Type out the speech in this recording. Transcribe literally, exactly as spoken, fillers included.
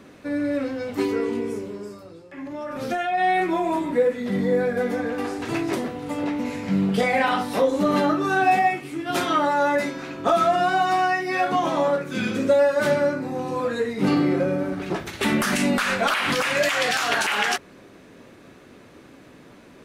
Amor de mujeres que era solo beşler, ay amor de mujeres.